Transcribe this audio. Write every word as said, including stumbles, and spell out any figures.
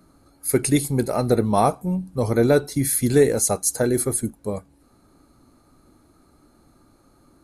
Verglichen mit anderen Marken noch relativ viele Ersatzteile verfügbar.